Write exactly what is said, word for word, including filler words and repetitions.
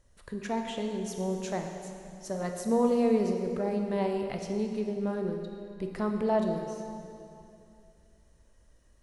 contraction in small tracts, so that small areas of the brain may, at any given moment, become bloodless.